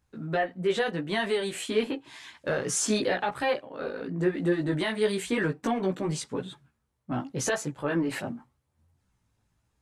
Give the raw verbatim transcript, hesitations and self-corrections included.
Bah, déjà de bien vérifier euh, si après euh, de, de, de bien vérifier le temps dont on dispose. Voilà. Et ça, c'est le problème des femmes.